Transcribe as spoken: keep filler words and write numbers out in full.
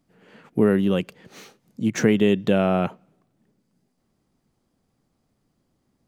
where you like you traded uh,